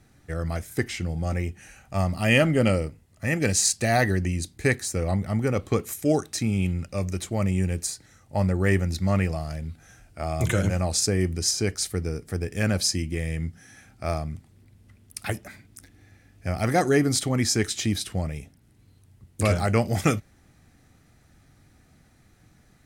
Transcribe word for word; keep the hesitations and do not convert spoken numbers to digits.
or my fictional money. Um, I am gonna I am gonna stagger these picks though. I'm I'm gonna put fourteen of the twenty units on the Ravens money line, um, okay. and then I'll save the six for the for the N F C game. Um, I you know, I've got Ravens twenty-six, Chiefs twenty, but okay. I don't want to.